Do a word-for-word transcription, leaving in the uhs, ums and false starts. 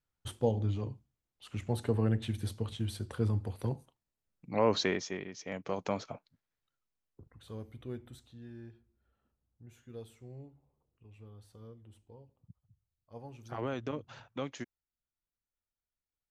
au sport déjà. Parce que je pense qu'avoir une activité sportive, c'est très important. Oh, c'est, c'est, c'est important ça. Donc ça va plutôt être tout ce qui est musculation, genre je vais à la salle de sport. Avant, je faisais Ah de la ouais, donc, donc tu,